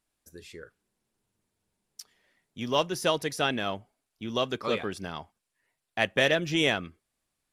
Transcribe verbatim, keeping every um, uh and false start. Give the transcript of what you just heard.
this year. You love the Celtics, I know. You love the Clippers oh, yeah. now. At BetMGM,